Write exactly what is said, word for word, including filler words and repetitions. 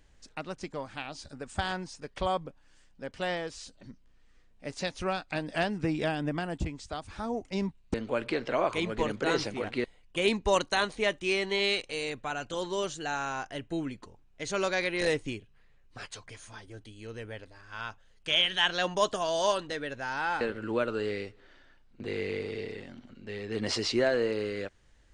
Atletico has, the fans, the club, the players, et cetera, and and the uh, and the managing staff. How in en cualquier trabajo, en cualquier empresa, en cualquier. ¿Qué importancia tiene eh, para todos la, el público? Eso es lo que ha querido decir. Macho, qué fallo, tío, de verdad. ¿Qué es darle un botón, de verdad? El lugar de, de, de, de necesidad de...